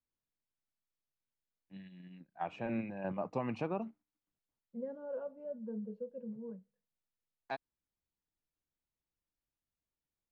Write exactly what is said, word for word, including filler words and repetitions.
مم، عشان مقطوع من شجرة. يا نهار ابيض، ده انت شاطر موت.